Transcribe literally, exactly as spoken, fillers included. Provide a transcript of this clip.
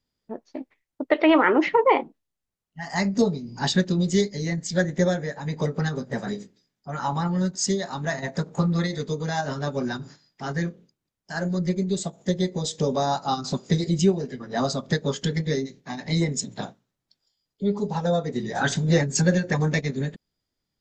হচ্ছে, প্রত্যেকটা কি মানুষ হবে? হ্যাঁ, একদমই। আসলে তুমি যে এই অ্যান্সারটা দিতে পারবে আমি কল্পনা করতে পারি। কারণ আমার মনে হচ্ছে আমরা এতক্ষণ ধরে যতগুলা ধাঁধা বললাম তাদের তার মধ্যে কিন্তু সব থেকে কষ্ট বা সব থেকে ইজিও বলতে পারি, আবার সব থেকে কষ্ট কিন্তু এই আহ, এই অ্যান্সারটা তুমি খুব ভালোভাবে দিলে, আর সঙ্গে অ্যান্সারটা তেমনটা কিন্তু না।